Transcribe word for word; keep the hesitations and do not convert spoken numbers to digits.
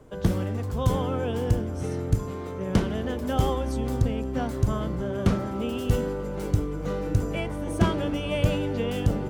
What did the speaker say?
Joining the chorus, they're running up notes to make the harmony. It's the song of the angels,